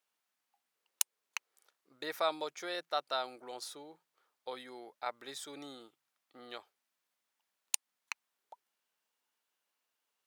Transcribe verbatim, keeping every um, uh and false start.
Befa mɔcuɛ tata ngluɔnsu ɔyu ablisuni nyɔ.